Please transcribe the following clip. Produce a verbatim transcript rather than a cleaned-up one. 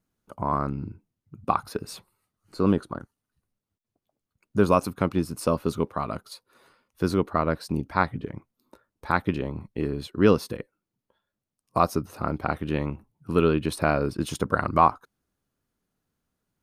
on boxes. So let me explain. There's lots of companies that sell physical products. Physical products need packaging. Packaging is real estate. Lots of the time, packaging literally just has, it's just a brown box.